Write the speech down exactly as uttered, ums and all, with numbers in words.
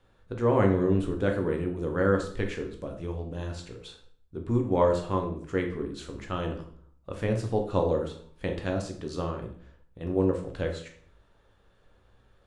The drawing rooms were decorated with the rarest pictures by the old masters. The boudoirs hung with draperies from China, of fanciful colors, fantastic design, and wonderful texture.